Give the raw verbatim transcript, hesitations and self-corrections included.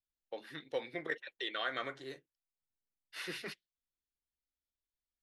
ผมผมเพิ่งไปแคสตีน้อยมาเมื่อกี้